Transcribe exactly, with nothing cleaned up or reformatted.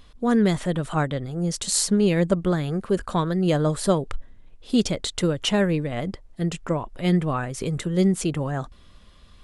One method of hardening is to smear the blank with common yellow soap, heat it to a cherry red, and drop endwise into linseed oil.